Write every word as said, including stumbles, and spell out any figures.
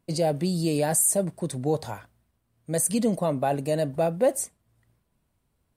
እጃብዬ ያሰብኩት ቦታ መስጊድ እንኳን ባልገነባበት